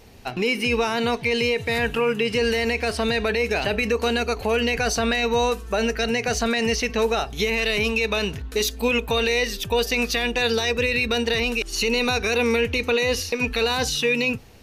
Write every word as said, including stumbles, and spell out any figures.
निजी वाहनों के लिए पेट्रोल डीजल लेने का समय बढ़ेगा। सभी दुकानों का खोलने का समय वो बंद करने का समय निश्चित होगा, यह रहेंगे बंद। School, college, coaching centre, library बंद रहेंगे। सिनेमा घर, मल्टीप्लेक्स, जिम क्लास, स्विमिंग